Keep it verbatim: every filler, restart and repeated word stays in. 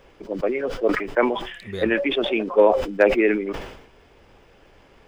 compañeros, porque estamos Bien. en el piso cinco de aquí del mismo.